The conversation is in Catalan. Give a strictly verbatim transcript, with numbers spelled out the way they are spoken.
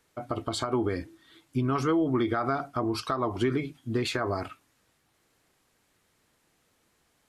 per passar-ho bé, i no es veu obligada a buscar l'auxili d'eixe avar.